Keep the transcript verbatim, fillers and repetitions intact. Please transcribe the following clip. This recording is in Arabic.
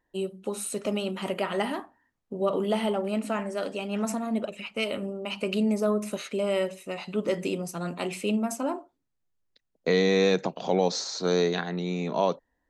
بص تمام، هرجع لها واقول لها لو ينفع نزود، يعني مثلا هنبقى في حتا- محتاجين نزود في خلال في حدود قد ايه، مثلا ألفين مثلا. إيه طب خلاص، إيه يعني اه